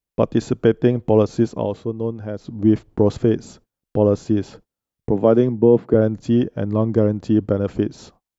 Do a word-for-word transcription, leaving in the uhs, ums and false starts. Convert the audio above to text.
Participating policies are also known as with-profits policies, providing both guaranteed and non-guaranteed benefits.